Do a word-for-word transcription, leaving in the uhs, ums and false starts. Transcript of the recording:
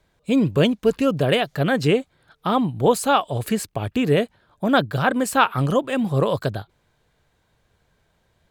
ᱤᱧ ᱵᱟᱹᱧ ᱯᱟᱹᱛᱭᱟᱹᱣ ᱫᱟᱲᱮᱭᱟᱜ ᱠᱟᱱᱟ ᱡᱮ ᱟᱢ ᱵᱚᱥᱼᱟᱜ ᱚᱯᱷᱤᱥ ᱯᱟᱨᱴᱤ ᱨᱮ ᱚᱱᱟ ᱜᱟᱨ ᱢᱮᱥᱟ ᱟᱸᱜᱨᱚᱯ ᱮᱢ ᱦᱚᱨᱚᱜ ᱟᱠᱟᱫᱟ ᱾